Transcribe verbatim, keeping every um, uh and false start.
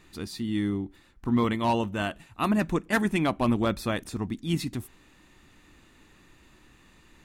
I see you promoting all of that. I'm going to put everything up on the website so it'll be easy to